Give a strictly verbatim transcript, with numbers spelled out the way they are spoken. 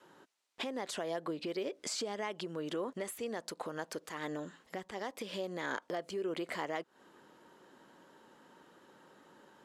Hena triangle igĩrĩ cia rangi mũirũ na cina tũkona tũtano. Gatagati hena gathiũrũrĩ ka rangi